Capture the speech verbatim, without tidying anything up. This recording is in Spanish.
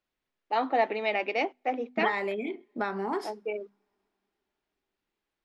Vamos con la primera, ¿querés? ¿Estás lista? Dale, vamos. Ok.